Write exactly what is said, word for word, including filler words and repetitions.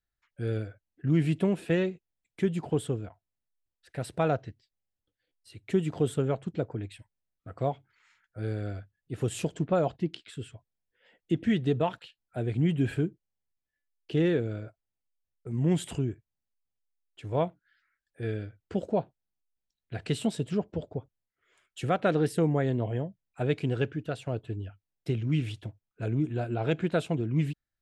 Euh, Louis Vuitton fait que du crossover. Ne se casse pas la tête. C'est que du crossover, toute la collection. D'accord ? euh, Il ne faut surtout pas heurter qui que ce soit. Et puis, il débarque avec Nuit de Feu, qui est euh, monstrueux. Tu vois ? euh, Pourquoi ? La question, c'est toujours pourquoi. Tu vas t'adresser au Moyen-Orient avec une réputation à tenir. Tu es Louis Vuitton. La, la, la réputation de Louis Vuitton.